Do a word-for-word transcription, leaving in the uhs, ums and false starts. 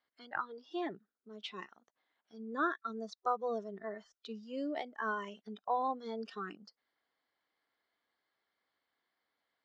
and on him, my child, and not on this bubble of an earth, do you and I and all mankind